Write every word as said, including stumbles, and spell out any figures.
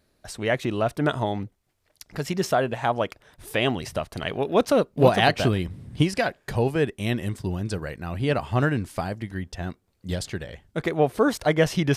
So we actually left him at home because he decided to have like family stuff tonight. What's a what's well? Actually, he's got COVID and influenza right now. He had a one hundred five degree temp yesterday. Okay, well, first I guess he decided